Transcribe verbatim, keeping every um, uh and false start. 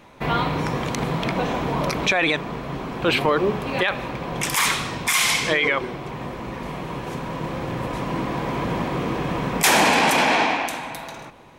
Try it again. Push forward. Yep. There you go.